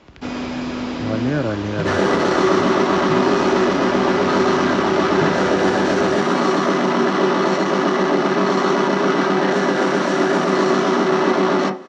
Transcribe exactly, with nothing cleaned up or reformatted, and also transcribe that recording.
Валера, Лера.